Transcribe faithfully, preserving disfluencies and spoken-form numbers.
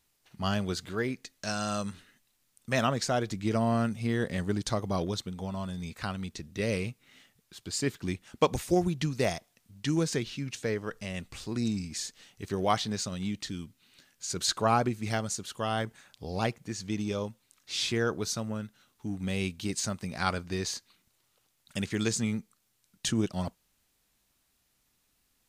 Mine was great. Um, man, I'm excited to get on here and really talk about what's been going on in the economy today specifically. But before we do that, do us a huge favor and please, if you're watching this on YouTube, subscribe if you haven't subscribed, like this video, share it with someone who may get something out of this. And if you're listening to it on a